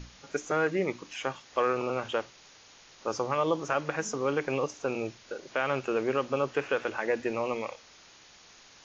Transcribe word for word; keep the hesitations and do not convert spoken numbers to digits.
هتستنديني كنتش هختار ان انا هشافك. فسبحان الله ساعات بحس بقولك ان قصة ان فعلا تدابير ربنا بتفرق في الحاجات دي، ان هو انا